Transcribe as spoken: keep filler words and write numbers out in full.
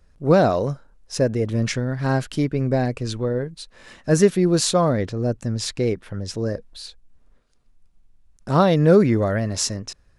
"Well," said the adventurer, half keeping back his words, as if he was sorry to let them escape from his lips, "I know you are innocent,